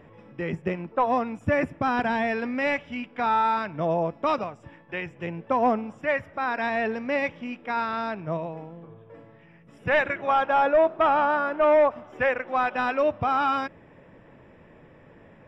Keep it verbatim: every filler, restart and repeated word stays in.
Desde entonces para el mexicano, todos, desde entonces para el mexicano, ser guadalupano, ser guadalupano.